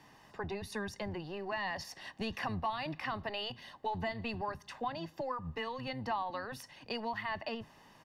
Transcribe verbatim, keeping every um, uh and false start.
producers in the U S The combined company will then be worth twenty-four billion dollars. It will have a